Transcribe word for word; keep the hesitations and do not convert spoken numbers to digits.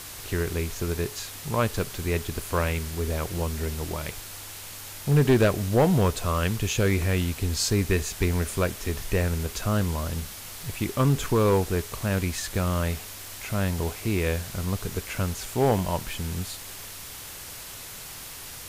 accurately so that it's right up to the edge of the frame without wandering away. I'm going to do that one more time to show you how you can see this being reflected down in the timeline. If you untwirl the cloudy sky triangle here and look at the transform options,